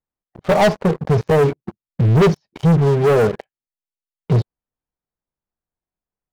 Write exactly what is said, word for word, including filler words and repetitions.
for us to, to say this Hebrew word is